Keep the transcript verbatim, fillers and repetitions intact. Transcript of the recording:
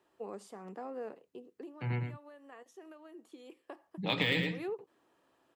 我想到了一另外一个要问男生的问题，我 OK，又